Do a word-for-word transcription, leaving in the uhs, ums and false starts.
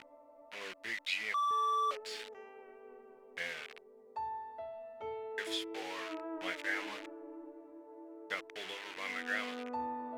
or a big G M and gifts for my family. Got pulled over by my grandma.